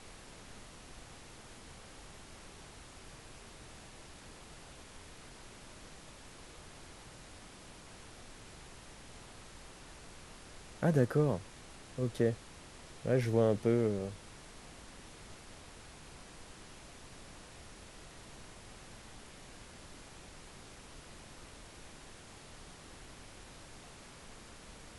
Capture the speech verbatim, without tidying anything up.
Ah d'accord. Ok. Là je vois un peu. euh,